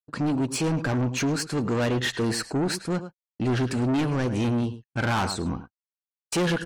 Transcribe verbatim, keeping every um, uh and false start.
книгу тем, кому чувство говорит, что искусство лежит вне владений разума. Те же,